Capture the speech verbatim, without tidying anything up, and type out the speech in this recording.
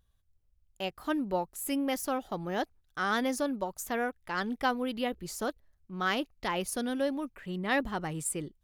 এখন বক্সিং মেচৰ সময়ত আন এজন বক্সাৰৰ কাণ কামুৰি দিয়াৰ পিছত মাইক টাইছনলৈ মোৰ ঘৃণাৰ ভাৱ আহিছিল।